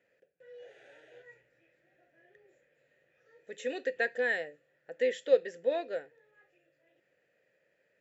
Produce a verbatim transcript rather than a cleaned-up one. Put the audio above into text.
почему ты такая а ты что без бога